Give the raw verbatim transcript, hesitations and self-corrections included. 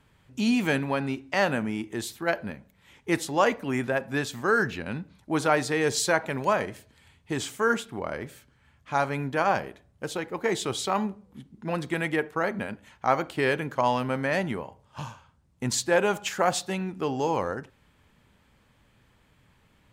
even when the enemy is threatening. It's likely that this virgin was Isaiah's second wife, his first wife having died. It's like, okay, so someone's going to get pregnant, have a kid, and call him Emmanuel. Instead of trusting the Lord,